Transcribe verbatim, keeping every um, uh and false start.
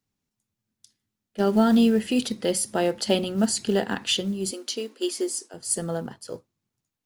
Galvani refuted this by obtaining muscular action using two pieces of similar metal.